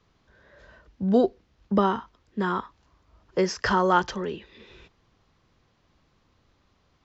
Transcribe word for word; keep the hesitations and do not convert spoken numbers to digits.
Buba na escalatori